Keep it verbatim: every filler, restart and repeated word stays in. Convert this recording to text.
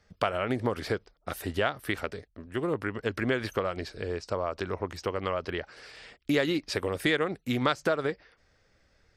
para Alanis Morissette. Hace ya, fíjate, yo creo que el, prim- el primer disco de Alanis eh, estaba Taylor Hawkins tocando la batería. Y allí se conocieron y más tarde